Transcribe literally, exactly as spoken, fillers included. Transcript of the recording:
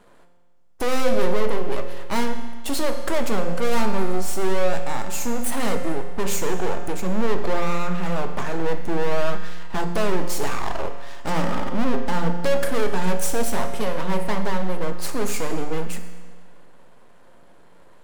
所以也会的我啊，就是各种各样的一些呃蔬菜，比如或水果，比如说木瓜，还有白萝卜，还有豆角，呃木呃都可以把它切小片，然后放到那个醋水里面去